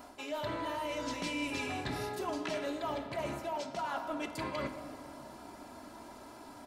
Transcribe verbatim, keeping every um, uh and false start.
Too many long days gone by for me to